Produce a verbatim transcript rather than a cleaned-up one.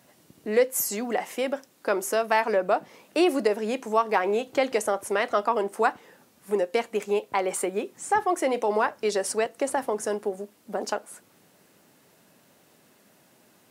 le tissu ou la fibre, comme ça, vers le bas, et vous devriez pouvoir gagner quelques centimètres. Encore une fois, vous ne perdez rien à l'essayer. Ça a fonctionné pour moi et je souhaite que ça fonctionne pour vous. Bonne chance!